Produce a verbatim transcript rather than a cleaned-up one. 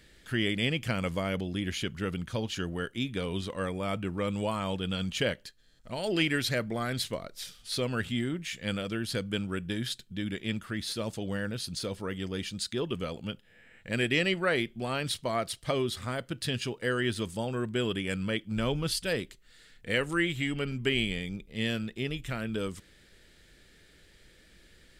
create any kind of viable leadership-driven culture where egos are allowed to run wild and unchecked. All leaders have blind spots. Some are huge, and others have been reduced due to increased self-awareness and self-regulation skill development. And at any rate, blind spots pose high-potential areas of vulnerability, and make no mistake, every human being in any kind of